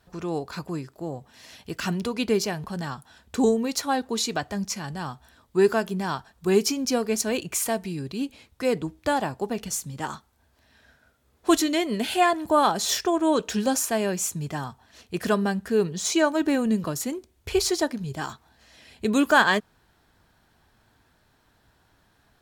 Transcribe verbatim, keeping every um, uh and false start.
으로 가고 있고 감독이 되지 않거나 도움을 청할 곳이 마땅치 않아 외곽이나 외진 지역에서의 익사 비율이 꽤 높다라고 밝혔습니다. 호주는 해안과 수로로 둘러싸여 있습니다. 그런 만큼 수영을 배우는 것은 필수적입니다. 물가 안